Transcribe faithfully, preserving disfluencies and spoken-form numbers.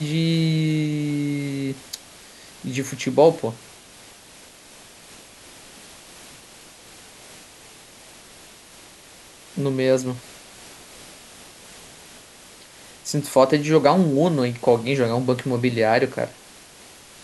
de... de futebol, pô. No mesmo. Sinto falta de jogar um Uno aí com alguém, jogar um banco imobiliário, cara.